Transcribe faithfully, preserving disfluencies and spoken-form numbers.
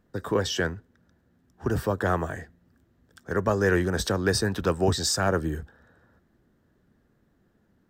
the question, who the fuck am I? Little by little, you're going to start listening to the voice inside of you.